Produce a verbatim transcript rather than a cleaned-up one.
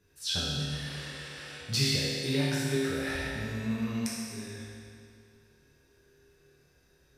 strzelny. Dzisiaj, jak zwykle,